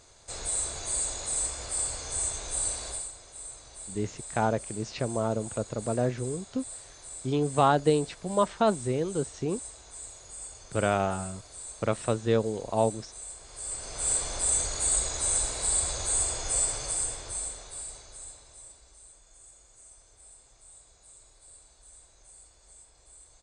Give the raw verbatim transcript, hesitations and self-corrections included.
Desse cara que eles chamaram pra trabalhar junto e invadem tipo uma fazenda assim pra, pra fazer um, algo.